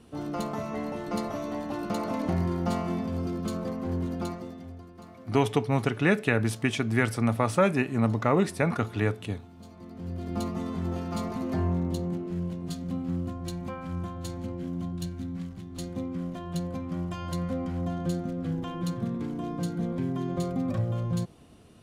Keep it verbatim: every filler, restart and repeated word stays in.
Доступ внутрь клетки обеспечит дверцы на фасаде и на боковых стенках клетки.